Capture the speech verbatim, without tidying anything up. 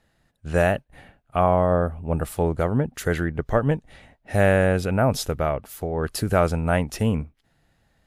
that our wonderful government, Treasury Department, has announced about for two thousand nineteen.